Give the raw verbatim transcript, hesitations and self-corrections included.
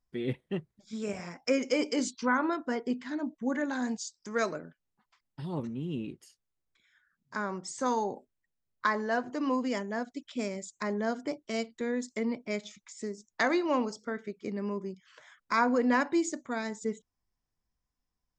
Yeah, it, it is drama, but it kind of borderlines thriller. Oh, neat. Um, so I love the movie. I love the cast. I love the actors and the actresses. Everyone was perfect in the movie. I would not be surprised if